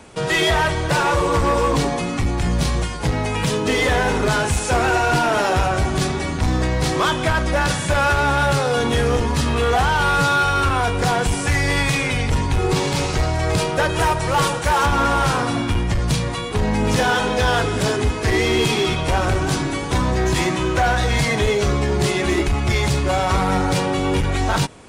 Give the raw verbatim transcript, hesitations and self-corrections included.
Dia tahu, dia rasa, maka tersenyumlah kasih. Tetap langkah, jangan hentikan, cinta ini milik kita.